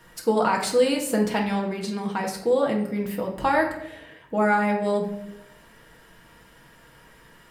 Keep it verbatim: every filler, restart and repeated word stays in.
school, actually, Centennial Regional High School in Greenfield Park, where I will